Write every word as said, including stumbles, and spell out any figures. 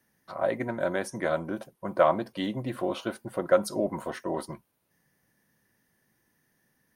nach eigenem Ermessen gehandelt und damit gegen die Vorschriften von ganz oben verstoßen.